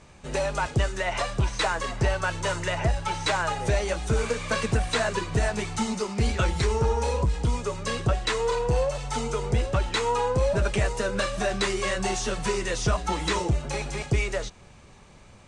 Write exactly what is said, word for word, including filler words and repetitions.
내 만남래 햇빛산 내 만남래 햇빛산 They are full of fucking the feeling They make do me or you Do me or you Do me or you Never get them at me and it should be the shop for you